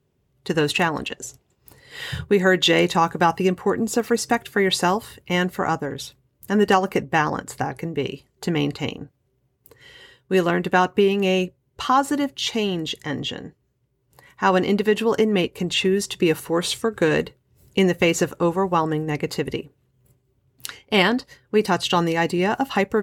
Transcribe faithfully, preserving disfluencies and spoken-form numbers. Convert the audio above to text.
to those challenges. We heard Jay talk about the importance of respect for yourself and for others, and the delicate balance that can be to maintain. We learned about being a positive change engine, how an individual inmate can choose to be a force for good in the face of overwhelming negativity. And we touched on the idea of hyper